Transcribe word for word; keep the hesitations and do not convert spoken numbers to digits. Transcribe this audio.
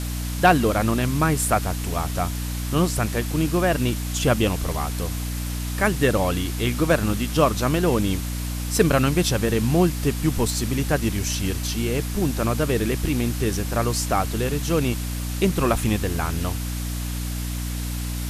Da allora non è mai stata attuata, nonostante alcuni governi ci abbiano provato. Calderoli e il governo di Giorgia Meloni sembrano invece avere molte più possibilità di riuscirci e puntano ad avere le prime intese tra lo Stato e le regioni entro la fine dell'anno.